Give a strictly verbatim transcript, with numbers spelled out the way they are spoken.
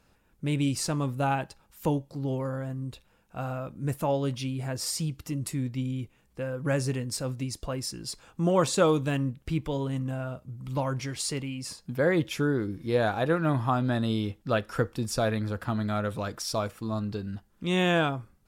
Maybe some of that folklore and uh, mythology has seeped into the the residents of these places, more so than people in uh, larger cities. Very true. Yeah, I don't know how many like cryptid sightings are coming out of like South London. Yeah.